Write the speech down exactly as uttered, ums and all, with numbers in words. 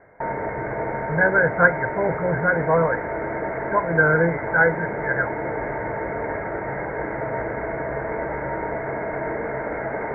Remember to take your full course of antibiotics. Stopping early is dangerous to your health.